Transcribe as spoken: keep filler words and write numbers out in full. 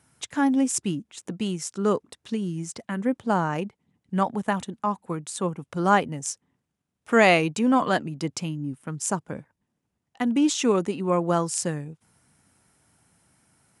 kindly speech the beast looked pleased, and replied, not without an awkward sort of politeness, "Pray do not let me detain you from supper, and be sure that you are well served."